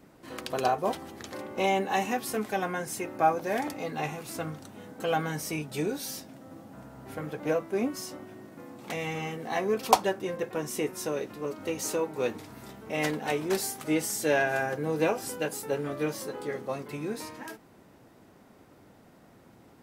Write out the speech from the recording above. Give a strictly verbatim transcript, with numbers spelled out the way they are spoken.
palabok. And I have some calamansi powder, and I have some calamansi juice from the Philippines. And I will put that in the pancit so it will taste so good. And I use these uh, noodles. That's the noodles that you're going to use.